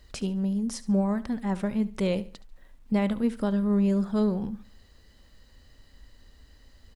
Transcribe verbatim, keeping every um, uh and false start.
Team means more than ever it did, now that we've got a real home.